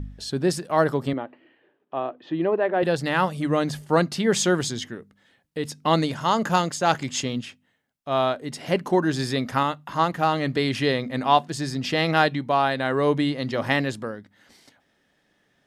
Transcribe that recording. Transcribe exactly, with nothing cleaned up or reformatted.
So this article came out. Uh, so you know what that guy does now? He runs Frontier Services Group. It's on the Hong Kong Stock Exchange. Uh, its headquarters is in Con- Hong Kong and Beijing, and offices in Shanghai, Dubai, Nairobi, and Johannesburg.